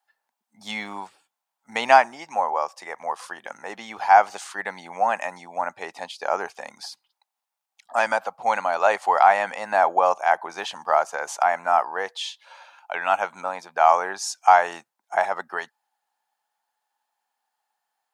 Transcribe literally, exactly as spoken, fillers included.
you may not need more wealth to get more freedom. Maybe you have the freedom you want and you want to pay attention to other things. I'm at the point in my life where I am in that wealth acquisition process. I am not rich. I do not have millions of dollars. I I have a great